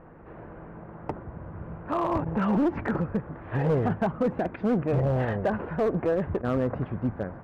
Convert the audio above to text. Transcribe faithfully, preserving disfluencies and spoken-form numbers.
Oh, that was good. Hey. That was actually good. Yeah. That felt good. Now I'm going to teach you defense.